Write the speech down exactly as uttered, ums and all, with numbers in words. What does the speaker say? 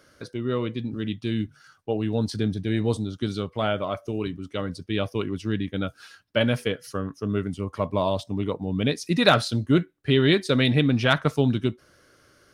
let's be real, he didn't really do what we wanted him to do. He wasn't as good as a player that I thought he was going to be. I thought he was really going to benefit from, from moving to a club like Arsenal. We got more minutes. He did have some good periods. I mean, him and Xhaka formed a good